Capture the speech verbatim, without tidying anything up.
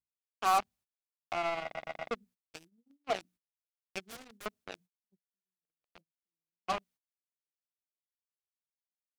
talk uh like it really looks like